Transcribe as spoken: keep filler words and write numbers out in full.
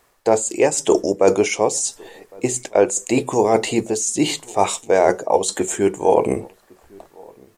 Das erste Obergeschoss ist als dekoratives Sichtfachwerk ausgeführt worden.